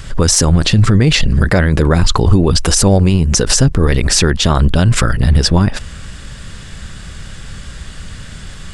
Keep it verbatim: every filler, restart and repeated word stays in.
was so much information regarding the rascal who was the sole means of separating Sir John Dunfern and his wife.